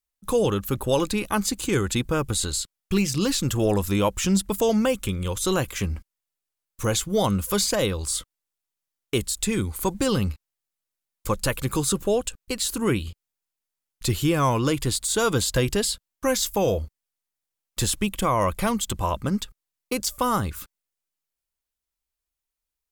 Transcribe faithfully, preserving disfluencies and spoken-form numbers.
recorded for quality and security purposes. Please listen to all of the options before making your selection. Press one for sales. It's two for billing. For technical support, it's three. To hear our latest service status, press four. To speak to our accounts department, it's five.